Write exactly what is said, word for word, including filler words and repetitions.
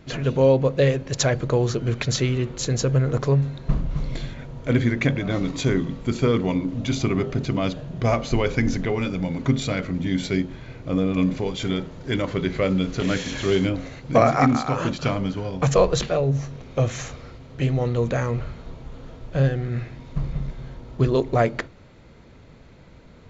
through the ball, but they're the type of goals that we've conceded since I've been at the club. And if you'd have kept it down to two, the third one just sort of epitomised perhaps the way things are going at the moment. Good save from Ducey, and then an unfortunate in-off a defender to make it three nil in, in stoppage time as well. I thought the spell of being one nil down, um, we looked like